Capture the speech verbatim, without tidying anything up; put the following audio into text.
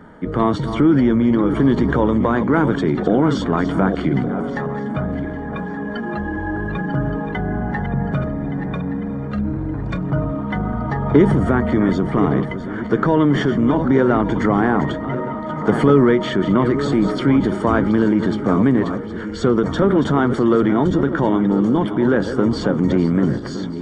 He passed through the amino affinity column by gravity or a slight vacuum. If a vacuum is applied, the column should not be allowed to dry out. The flow rate should not exceed three to five milliliters per minute, so the total time for loading onto the column will not be less than seventeen minutes.